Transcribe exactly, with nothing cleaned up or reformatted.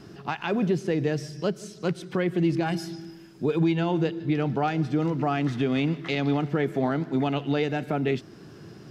I, I would just say this. Let's, let's pray for these guys. We, we know that, you know, Brian's doing what Brian's doing, and we want to pray for him. We want to lay that foundation.